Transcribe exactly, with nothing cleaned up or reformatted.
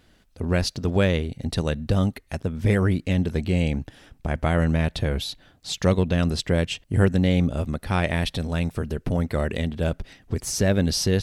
the rest of the way until a dunk at the very end of the game by Byron Matos struggled down the stretch. You heard the name of Mekhi Ashton Langford, their point guard, ended up with seven assists